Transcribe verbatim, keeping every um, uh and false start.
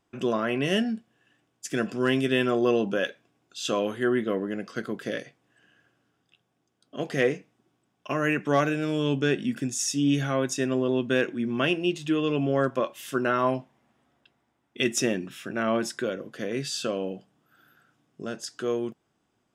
line in, it's going to bring it in a little bit. So here we go. We're going to click OK. Okay. Alright, it brought it in a little bit. You can see how it's in a little bit. We might need to do a little more, but for now, it's in. For now, it's good. Okay, so let's go